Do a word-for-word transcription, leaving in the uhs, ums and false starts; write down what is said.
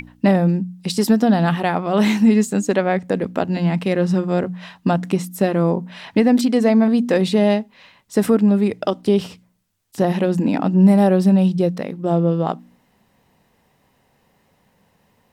Nevím, ještě jsme to nenahrávali, takže jsem se dala, jak to dopadne, nějaký rozhovor matky s dcerou. Mně tam přijde zajímavý to, že se furt mluví o těch, co je hrozný, o nenarozených dětech, bla, bla, bla.